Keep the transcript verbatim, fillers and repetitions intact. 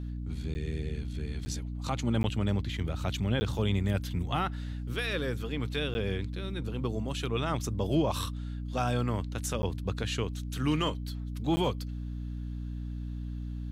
ו- ו- וזהו, אחת שמונה אפס אפס שמונה תשע אחת שמונה לכל ענייני התנועה, ולדברים יותר, דברים ברומו של עולם, קצת ברוח, רעיונות, הצעות, בקשות, תלונות, תגובות.